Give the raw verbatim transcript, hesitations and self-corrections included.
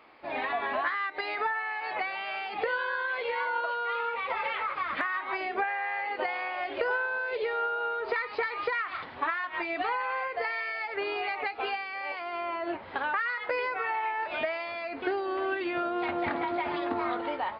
Happy birthday to you. Happy birthday to you. Cha cha cha. Happy birthday, dear Ezequiel. Happy birthday to you.